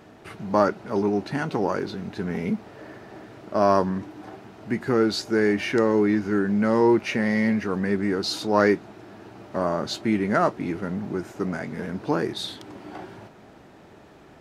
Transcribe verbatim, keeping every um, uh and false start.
but a little tantalizing to me, um, because they show either no change or maybe a slight uh, speeding up even with the magnet in place.